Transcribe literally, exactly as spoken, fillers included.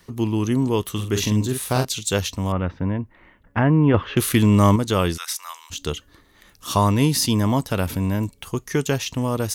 Bulurim və otuz beşinci Fəcr cəşnvarəsinin ən yaxşı filmnamə caizəsini almışdır. Xanə-i Sinema tərəfindən Tokyo cəşnvarəsi